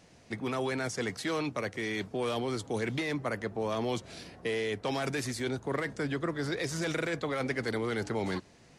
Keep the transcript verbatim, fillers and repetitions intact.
una buena selección, para que podamos escoger bien, para que podamos eh, tomar decisiones correctas. Yo creo que ese, ese es el reto grande que tenemos en este momento.